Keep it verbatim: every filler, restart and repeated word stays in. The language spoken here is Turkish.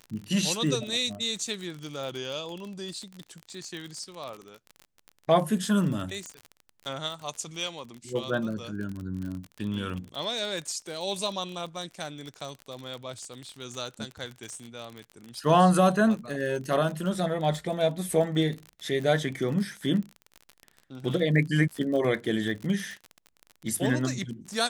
Müthişti. Ona da ne diye çevirdiler ya? Onun değişik bir Türkçe çevirisi vardı. Pulp Fiction'ın mı? Neyse. Aha, hatırlayamadım şu Yok, anda ben de da. hatırlayamadım ya. Bilmiyorum. Ama evet işte o zamanlardan kendini kanıtlamaya başlamış ve zaten kalitesini devam ettirmiş. Şu an zaten e, Tarantino sanırım açıklama yaptı. Son bir şey daha çekiyormuş film. Hı-hı. Bu da emeklilik filmi olarak gelecekmiş. İsmini Onu da ip, ya